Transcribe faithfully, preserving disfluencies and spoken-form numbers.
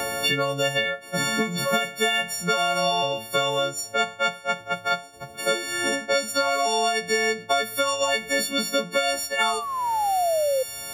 You know that but that's not all, fellas. That's not all I did. I felt like this was the best out.